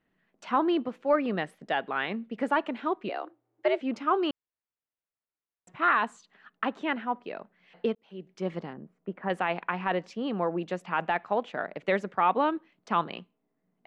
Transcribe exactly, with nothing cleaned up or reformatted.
Tell me before you miss the deadline because I can help you. But if you tell me it's past, I can't help you. It paid dividends because I, I had a team where we just had that culture. If there's a problem, tell me.